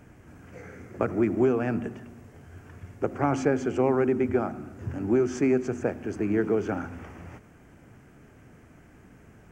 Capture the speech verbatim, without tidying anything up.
But we will end it. The process has already begun, and we'll see its effect as the year goes on.